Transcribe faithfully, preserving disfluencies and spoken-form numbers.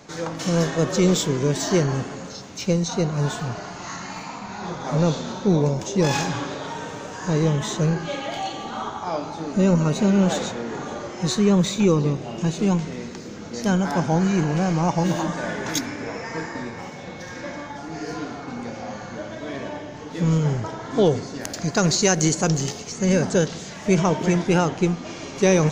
那个金属的线呢，天线安锁。那布哦就好，还用绳，还用好像用，也是用绣的，还是用像那个红衣服那麻红好。嗯，哦，会当写字三字，这这比较轻，比较轻，这用